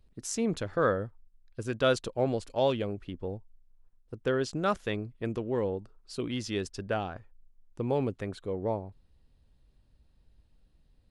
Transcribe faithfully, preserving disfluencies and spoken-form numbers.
It seemed to her, as it does to almost all young people, that there is nothing in the world so easy as to die, the moment things go wrong.